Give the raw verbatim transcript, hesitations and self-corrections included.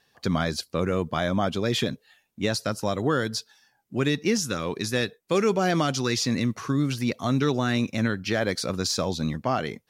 optimize photobiomodulation. Yes, that's a lot of words. What it is, though, is that photobiomodulation improves the underlying energetics of the cells in your body.